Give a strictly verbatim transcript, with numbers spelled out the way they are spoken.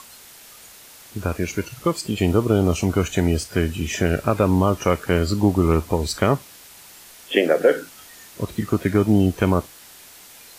Dariusz Wieczorkowski, dzień dobry. Naszym gościem jest dziś Adam Malczak z Google Polska. Dzień dobry. Od kilku tygodni temat